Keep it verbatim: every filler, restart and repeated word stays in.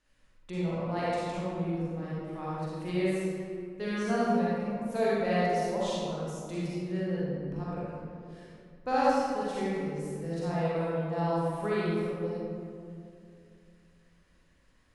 Do not like to trouble you with my private affairs. There is nothing I think so bad as washing one's dirty linen in public. But the truth is that I am only now free from the